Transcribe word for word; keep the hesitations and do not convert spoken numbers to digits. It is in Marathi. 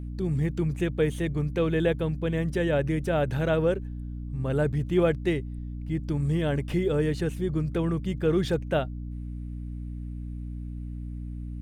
तुम्ही तुमचे पैसे गुंतवलेल्या कंपन्यांच्या यादीच्या आधारावर, मला भीती वाटते की तुम्ही आणखी अयशस्वी गुंतवणुकी करू शकता.